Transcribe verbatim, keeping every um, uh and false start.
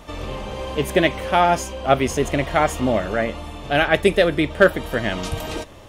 it's gonna cost, obviously it's gonna cost more, right? And I think that would be perfect for him.